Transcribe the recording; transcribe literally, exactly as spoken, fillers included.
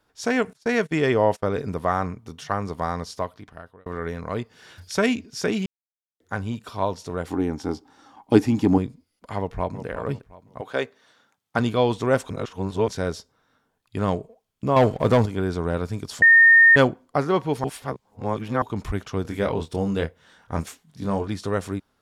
Say a, say a V A R fella in the van, the Transit van at Stockley Park, wherever they're in, right? Say, say he, and he calls the referee and says, I think you might have a problem no there, problem, right? Problem. Okay. And he goes, the ref comes up and says, you know, no, I don't think it is a red. I think it's f-. Now, as Liverpool fan, well, it was now can prick try to get us done there. And, you know, at least the referee